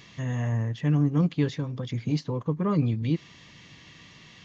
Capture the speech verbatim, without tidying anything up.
Eh, cioè non, non che io sia un pacifista, però ogni vita